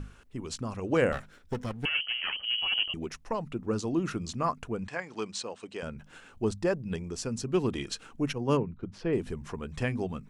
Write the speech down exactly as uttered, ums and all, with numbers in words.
He was not aware that the which prompted resolutions not to entangle himself again was deadening the sensibilities which alone could save him from entanglement.